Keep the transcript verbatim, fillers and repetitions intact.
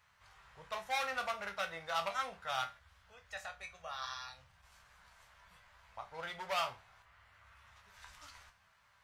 Ku teleponin abang dari tadi, nggak abang angkat. Ku cas H P ku bang. empat puluh ribu bang.